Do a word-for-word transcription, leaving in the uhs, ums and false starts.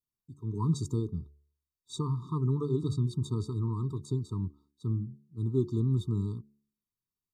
i konkurrencestaten, så har vi nogle, der er ældre, som ligesom tager sig af nogle andre ting, som, som man er ved at glemme, hvis man